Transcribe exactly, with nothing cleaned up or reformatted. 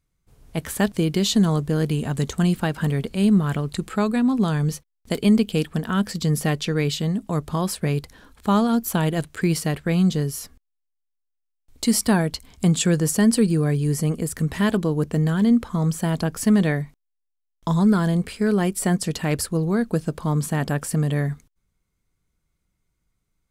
Accept the additional ability of the twenty-five hundred A model to program alarms that indicate when oxygen saturation or pulse rate fall outside of preset ranges. To start, ensure the sensor you are using is compatible with the Nonin PalmSat oximeter. All Nonin Pure Light sensor types will work with the PalmSat oximeter.